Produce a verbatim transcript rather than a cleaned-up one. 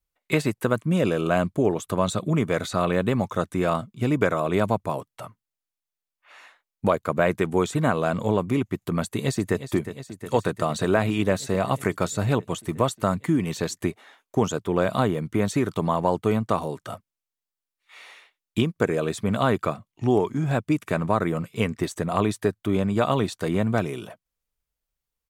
esittävät mielellään puolustavansa universaalia demokratiaa ja liberaalia vapautta. Vaikka väite voi sinällään olla vilpittömästi esitetty, otetaan se Lähi-idässä ja Afrikassa helposti vastaan kyynisesti, kun se tulee aiempien siirtomaavaltojen taholta. Imperialismin aika luo yhä pitkän varjon entisten alistettujen ja alistajien välille.